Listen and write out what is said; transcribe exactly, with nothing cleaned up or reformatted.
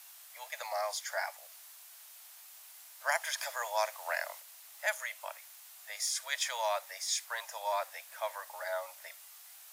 you will get the miles traveled. The Raptors cover a lot of ground. Everybody. They switch a lot, they sprint a lot, they cover ground, they